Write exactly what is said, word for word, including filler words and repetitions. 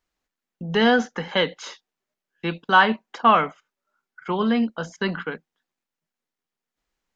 "There's the hitch," replied Turf, rolling a cigarette.